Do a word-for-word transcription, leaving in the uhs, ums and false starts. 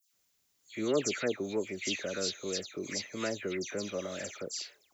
We want to try to work with each other so as to maximise the returns on our efforts.